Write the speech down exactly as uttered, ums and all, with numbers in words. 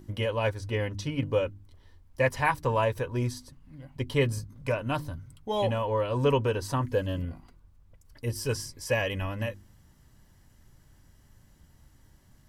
get life is guaranteed, but that's half the life. At least yeah. the kids got nothing, well, you know, or a little bit of something, and yeah. it's just sad, you know, and that